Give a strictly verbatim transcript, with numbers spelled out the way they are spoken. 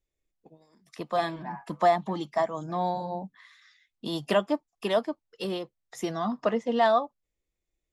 que puedan, que puedan publicar o no. Y creo que, creo que eh, si no vamos por ese lado,